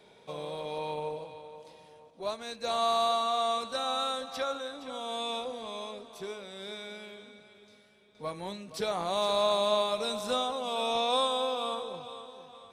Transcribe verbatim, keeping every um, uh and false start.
ومداد كلماته ومنتهى رضاه